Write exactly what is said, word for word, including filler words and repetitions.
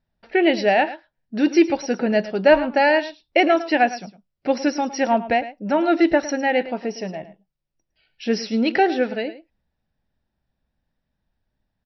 plus légère, d'outils pour se connaître davantage et d'inspiration, pour se sentir en paix dans nos vies personnelles et professionnelles. Je suis Nicole Gevrey.